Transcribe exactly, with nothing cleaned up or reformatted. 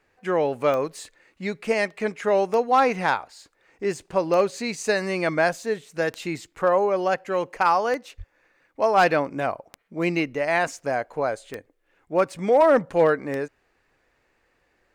federal votes, you can't control the White House. Is Pelosi sending a message that she's pro-electoral college? Well, I don't know. We need to ask that question. What's more important is